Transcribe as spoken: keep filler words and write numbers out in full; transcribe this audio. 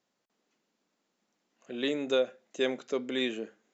линда тем кто ближе